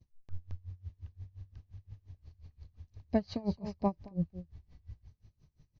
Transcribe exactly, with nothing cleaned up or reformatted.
поселка в Попу.